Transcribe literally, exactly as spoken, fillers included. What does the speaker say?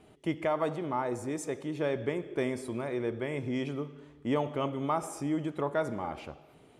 Quicava demais. Esse aqui já é bem tenso, né? Ele é bem rígido e é um câmbio macio de troca as marchas.